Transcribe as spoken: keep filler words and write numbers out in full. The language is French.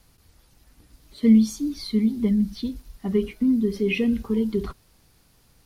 Celui-ci se lie d'amitié avec une de ses jeunes collègues de travail.